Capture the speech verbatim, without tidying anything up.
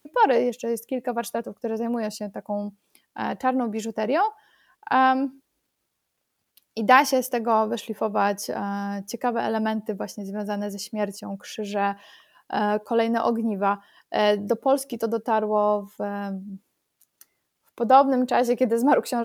pory. Jeszcze jest kilka warsztatów, które zajmują się taką czarną biżuterią i da się z tego wyszlifować ciekawe elementy właśnie związane ze śmiercią, krzyże, kolejne ogniwa. Do Polski to dotarło w, w podobnym czasie, kiedy zmarł książę